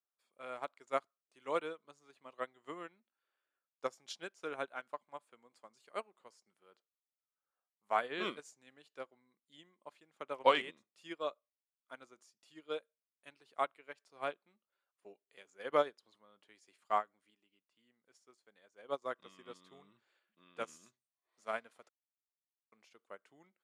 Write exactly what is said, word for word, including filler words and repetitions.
äh, hat gesagt, die Leute müssen sich mal dran gewöhnen, dass ein Schnitzel halt einfach mal fünfundzwanzig Euro kosten wird. Weil hm. es nämlich darum, ihm auf jeden Fall darum Eugen. geht, Tiere, einerseits die Tiere endlich artgerecht zu halten, wo er selber, jetzt muss man natürlich sich fragen, wie legitim ist es, wenn er selber sagt, dass mm. sie das tun, mm. dass seine Vertreter ein Stück weit tun.